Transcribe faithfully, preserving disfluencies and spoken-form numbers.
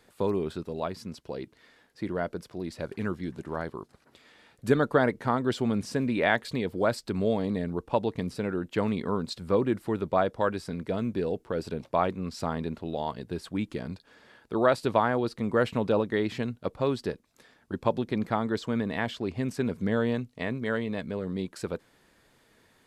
photos of the license plate. Cedar Rapids police have interviewed the driver. Democratic Congresswoman Cindy Axne of West Des Moines and Republican Senator Joni Ernst voted for the bipartisan gun bill President Biden signed into law this weekend. The rest of Iowa's congressional delegation opposed it. Republican Congresswomen Ashley Hinson of Marion and Marionette Miller Meeks of